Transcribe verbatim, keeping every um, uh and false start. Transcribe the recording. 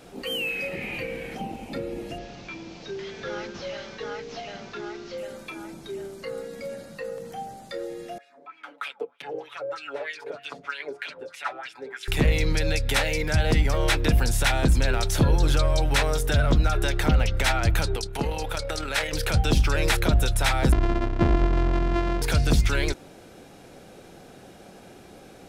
Came in the game, now they on different sides. Man, I told y'all once that I'm not that kind of guy. Cut the bull, cut the lames, cut the strings, cut the ties, cut the strings.